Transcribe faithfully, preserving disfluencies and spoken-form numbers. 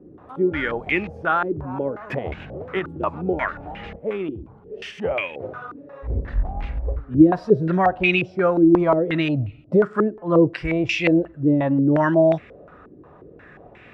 Studio inside Mark Tank. It's the Mark Haney Show. Yes, this is the Mark Haney Show, and we are in a different location than normal.